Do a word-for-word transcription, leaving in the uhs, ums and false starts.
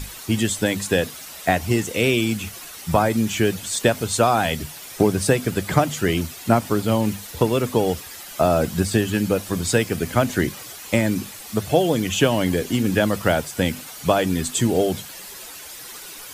He just thinks that at his age, Biden should step aside for the sake of the country, not for his own political uh, decision, but for the sake of the country. And the polling is showing that even Democrats think Biden is too old